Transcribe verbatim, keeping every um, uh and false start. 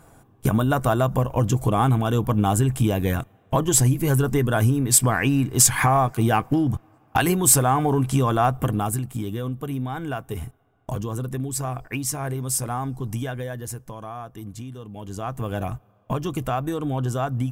कि हम अल्लाह ताला पर और जो कुरान हमारे ऊपर नाजिल किया गया और जो सहीफ़े हज़रत इब्राहीम, इस्माईल, इसहाक, याकूब अलैहिमुस्सलाम और उनकी औलाद पर नाजिल किए गए उन पर ईमान लाते हैं, और जो हज़रत मूसा, ईसा अलैहिस्सलाम को दिया गया जैसे तौरात, इंजील और मौजज़ात वगैरह, और जो किताबें और मौजज़ात दी